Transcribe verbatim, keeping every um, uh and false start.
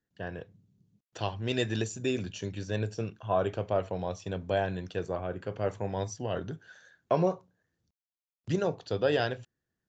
Yani tahmin edilesi değildi. Çünkü Zenit'in harika performansı, yine Bayern'in keza harika performansı vardı. Ama bir noktada yani